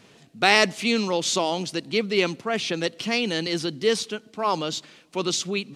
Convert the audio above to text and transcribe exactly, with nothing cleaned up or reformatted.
bad funeral songs that give the impression that Canaan is a distant promise for the sweet